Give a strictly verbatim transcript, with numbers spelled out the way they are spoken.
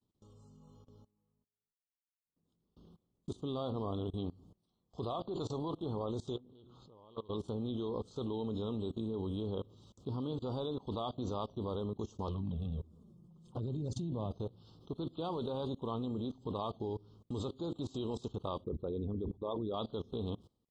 बिस्मिल्लाहिर्रहमानिर्रहीम। खुदा के तसव्वुर के हवाले से एक सवाल और गलतफहमी जो अक्सर लोगों में जन्म लेती है वो ये है कि हमें ज़ाहिर है कि खुदा की ज़ात के बारे में कुछ मालूम नहीं है। अगर ये ऐसी बात है तो फिर क्या वजह है कि कुरान मजीद खुदा को मुज़क्कर की सीगों से खिताब करता है, यानी हम जब खुदा को याद करते हैं